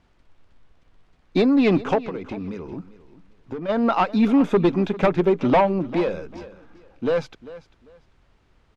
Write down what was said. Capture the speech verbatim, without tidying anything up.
In the incorporating mill, the men are even forbidden to cultivate long beards, lest